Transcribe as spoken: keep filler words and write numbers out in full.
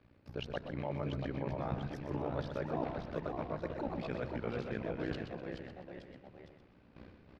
Też taki moment, gdzie można spróbować tego, to tak naprawdę kupi się za chwilę, że nie obejrzeć.